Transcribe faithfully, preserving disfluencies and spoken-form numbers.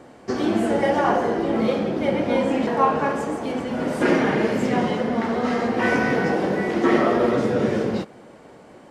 Biz herhalde dün elli kere gezdik, kalkaksız gezdik.